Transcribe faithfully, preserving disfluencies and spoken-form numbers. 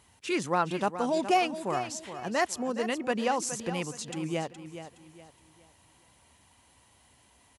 She's rounded up the whole gang for us, and that's more than anybody else has been able to do yet.